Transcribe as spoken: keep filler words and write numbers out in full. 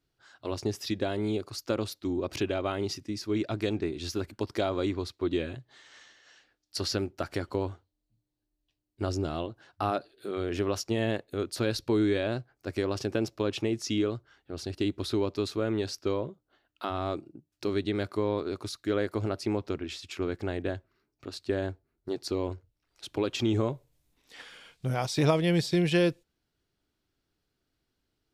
A vlastně střídání jako starostů a předávání si té svojí agendy, že se taky potkávají v hospodě, co jsem tak jako naznal. A že vlastně, co je spojuje, tak je vlastně ten společný cíl, že vlastně chtějí posouvat to svoje město a to vidím jako, jako skvělý jako hnací motor, když si člověk najde prostě něco společného. No já si hlavně myslím, že